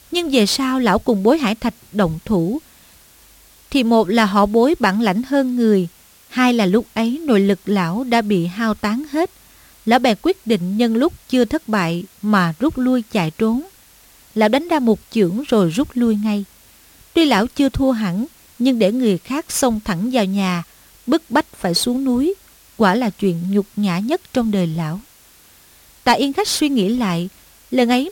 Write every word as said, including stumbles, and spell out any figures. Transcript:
Nhưng về sau lão cùng bối Hải Thạch động thủ, thì một là họ bối bản lãnh hơn người, hai là lúc ấy nội lực lão đã bị hao tán hết. Lão bèn quyết định nhân lúc chưa thất bại mà rút lui chạy trốn. Lão đánh ra một chưởng rồi rút lui ngay. Tuy lão chưa thua hẳn, nhưng để người khác xông thẳng vào nhà, bức bách phải xuống núi, quả là chuyện nhục nhã nhất trong đời lão. Tạ Yên Khách suy nghĩ lại, lần ấy